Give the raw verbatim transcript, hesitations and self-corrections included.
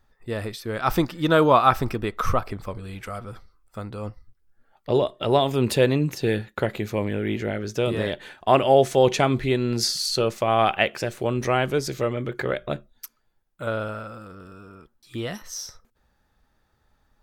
Yeah, H two O. I think, you know what? I think he'll be a cracking Formula E driver, Van Dorn. A lot, a lot of them turn into cracking Formula E drivers, don't yeah. they? Aren't all four champions so far ex F one drivers, if I remember correctly? Uh, yes.